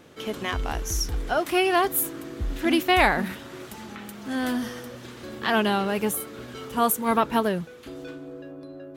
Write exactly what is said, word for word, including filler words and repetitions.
kidnap us. Okay, that's pretty fair. Uh, I don't know, I guess tell us more about Pelu.